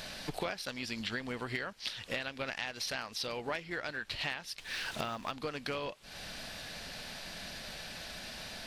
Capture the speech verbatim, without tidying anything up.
request. I'm using Dreamweaver here, and I'm going to add a sound. So right here under task, um, I'm going to go